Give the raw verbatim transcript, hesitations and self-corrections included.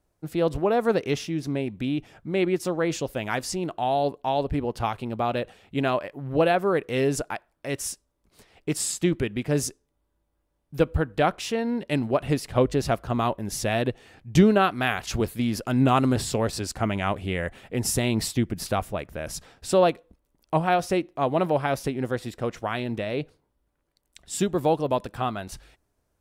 Fields, whatever the issues may be, maybe it's a racial thing. I've seen all all the people talking about it. You know, whatever it is, I, it's it's stupid because the production and what his coaches have come out and said do not match with these anonymous sources coming out here and saying stupid stuff like this. So, like Ohio State, uh, one of Ohio State University's coach, Ryan Day, super vocal about the comments.